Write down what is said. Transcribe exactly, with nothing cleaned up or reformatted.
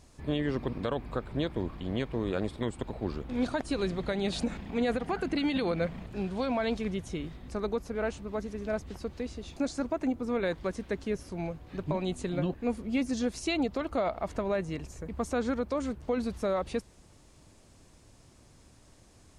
Я не вижу дорог, как нету, и нету, и они становятся только хуже. Не хотелось бы, конечно. У меня зарплата три миллиона, двое маленьких детей. Целый год собираюсь, чтобы платить один раз пятьсот тысяч. Наша зарплата не позволяет платить такие суммы дополнительно. Ну, ну, ездят же все, не только автовладельцы. И пассажиры тоже пользуются общественным